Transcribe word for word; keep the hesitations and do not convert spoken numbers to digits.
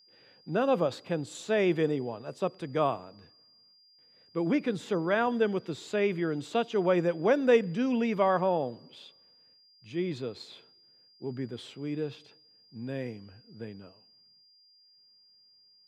None of us can save anyone. That's up to God. But we can surround them with the Savior in such a way that when they do leave our homes, Jesus will be the sweetest name they know.